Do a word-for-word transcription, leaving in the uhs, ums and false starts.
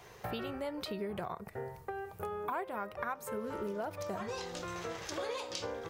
feeding them to your dog. Our dog absolutely loved them.